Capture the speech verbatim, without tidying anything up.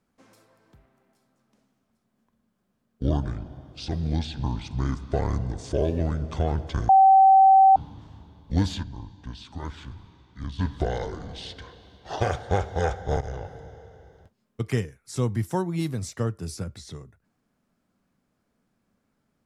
Warning, some listeners may find the following content. Listener discretion is advised. Ha ha ha ha. Okay, so before we even start this episode,